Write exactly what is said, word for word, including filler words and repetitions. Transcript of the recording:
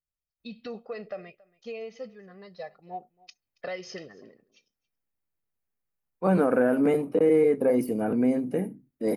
Y tú cuéntame, ¿qué desayunan allá como tradicionalmente? Bueno, realmente, tradicionalmente,